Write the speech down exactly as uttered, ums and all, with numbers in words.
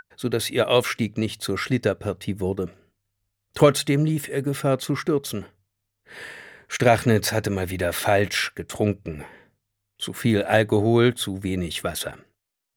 so dass ihr Aufstieg nicht zur Schlitterpartie wurde. Trotzdem lief er Gefahr zu stürzen. Strachnitz hatte mal wieder falsch getrunken. Zu viel Alkohol, zu wenig Wasser.